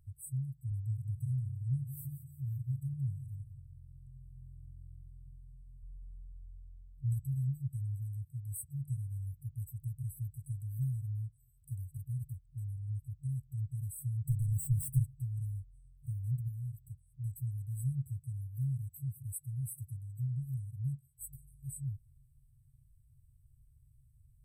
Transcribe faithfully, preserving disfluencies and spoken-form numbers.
Naturalmente non voglio più discutere delle capacità prostatiche di Vermi, che d'altra parte è una molto parte interessante della sua scrittura. Edward diceva ad esempio che la vera cifra stilistica di Giulio Vermi sta alla sua